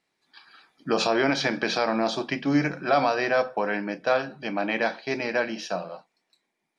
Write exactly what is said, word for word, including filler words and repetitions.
Los aviones empezaron a sustituir la madera por el metal de manera generalizada.